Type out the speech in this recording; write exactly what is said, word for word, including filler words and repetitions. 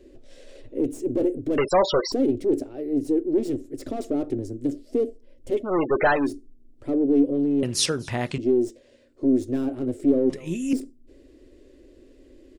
It's but it, but it's also exciting too. It's it's a reason. It's cause for optimism. The fifth, technically, the guy who's probably only in certain packages, who's not on the field, he's